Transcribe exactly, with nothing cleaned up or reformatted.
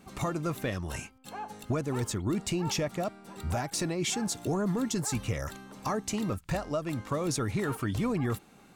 part of the family. Whether it's a routine checkup, vaccinations, or emergency care, our team of pet-loving pros are here for you and your